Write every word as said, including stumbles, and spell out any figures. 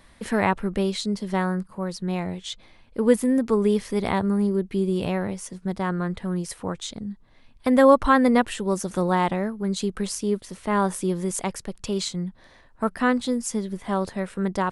her approbation to Valancourt's marriage, it was in the belief that Emily would be the heiress of Madame Montoni's fortune, and though upon the nuptials of the latter, when she perceived the fallacy of this expectation, her conscience had withheld her from adopting